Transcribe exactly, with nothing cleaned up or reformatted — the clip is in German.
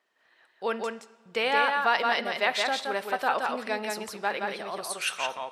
Und, und der, der war immer in der Werkstatt, wo der Vater auch hingegangen ist, um privat irgendwelche Autos zu schrauben.